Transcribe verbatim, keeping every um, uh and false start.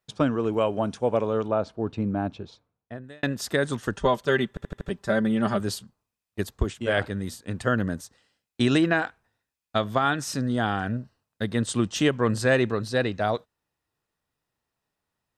He's playing really well. Won twelve out of their last fourteen matches. And then scheduled for twelve thirty Pacific time, and you know how this gets pushed yeah. back in these in tournaments. Elena Avancignan against Lucia Bronzetti. Bronzetti,